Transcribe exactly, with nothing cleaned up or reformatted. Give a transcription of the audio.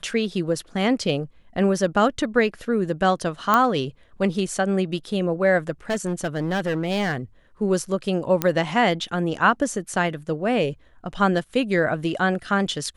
tree he was planting and was about to break through the belt of holly when he suddenly became aware of the presence of another man, who was looking over the hedge on the opposite side of the way upon the figure of the unconscious